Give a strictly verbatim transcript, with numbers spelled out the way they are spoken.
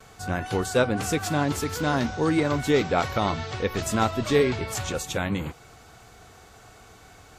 nine four seven, six nine six nine or oriental jade dot com. If it's not the jade, it's just Chinese.